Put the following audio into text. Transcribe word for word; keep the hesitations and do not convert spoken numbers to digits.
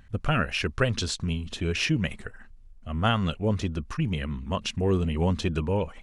The parish apprenticed me to a shoemaker, a man that wanted the premium much more than he wanted the boy.